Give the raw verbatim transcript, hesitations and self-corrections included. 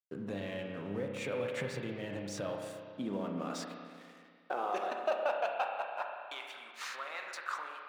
than rich electricity man himself, Elon Musk. Uh, if you plan to clean,